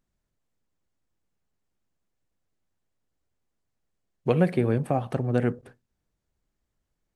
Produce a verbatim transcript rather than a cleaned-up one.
بقول لك ايه، هو ينفع اختار مدرب؟